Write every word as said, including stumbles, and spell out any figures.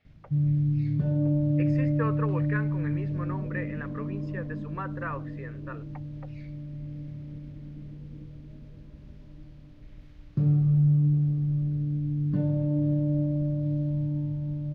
Existe otro volcán con el mismo nombre en la provincia de Sumatra Occidental.